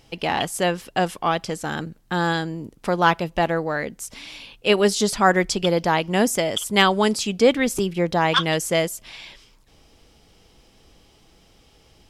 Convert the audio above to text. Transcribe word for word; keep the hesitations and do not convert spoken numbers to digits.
I guess, of, of autism, um, for lack of better words. It was just harder to get a diagnosis. Now, once you did receive your diagnosis,